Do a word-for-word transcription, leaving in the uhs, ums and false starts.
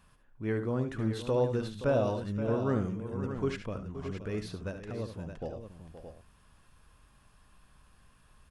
We are going to install this bell in your room and the push button on the base of that telephone pole.